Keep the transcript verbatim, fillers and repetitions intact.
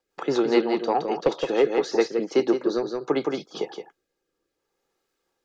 emprisonné longtemps et torturé pour ses activités d'opposant politique.